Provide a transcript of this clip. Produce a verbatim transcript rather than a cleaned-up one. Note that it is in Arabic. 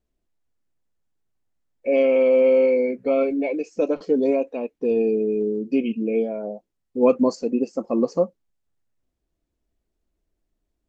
آه جا- لا لسه داخل اللي هي بتاعت آه، ديبي اللي هي رواد مصر دي لسه مخلصها.